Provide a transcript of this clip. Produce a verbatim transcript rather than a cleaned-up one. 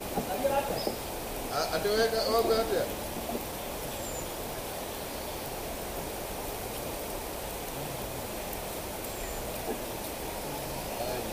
Ataweka wapi hata?